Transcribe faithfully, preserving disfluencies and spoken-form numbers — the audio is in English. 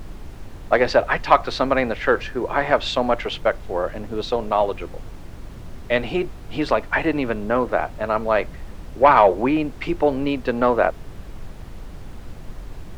Like I said, I talked to somebody in the church who I have so much respect for and who is so knowledgeable. And he he's like, I didn't even know that. And I'm like, wow, we people need to know that.